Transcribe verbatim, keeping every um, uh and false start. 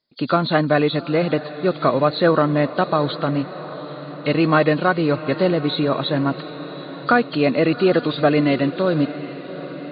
Kaikki kansainväliset lehdet, jotka ovat seuranneet tapaustani, eri maiden radio- ja televisioasemat, kaikkien eri tiedotusvälineiden toimittajat,